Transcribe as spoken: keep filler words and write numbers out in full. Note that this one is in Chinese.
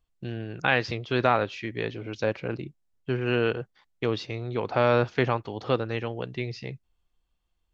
嗯，爱情最大的区别就是在这里，就是友情有它非常独特的那种稳定性。